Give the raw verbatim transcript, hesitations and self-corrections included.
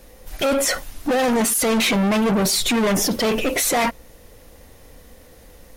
Its wellness station enables students to take exact